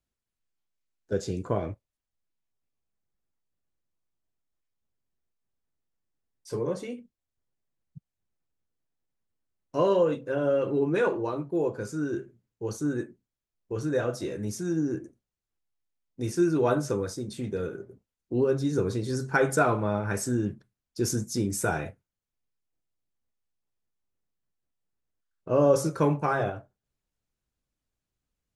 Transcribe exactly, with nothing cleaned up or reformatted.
的情况。什么东西？哦，呃，我没有玩过，可是我是我是了解，你是你是玩什么兴趣的？无人机是什么兴趣？是拍照吗？还是就是竞赛？哦，是空拍啊。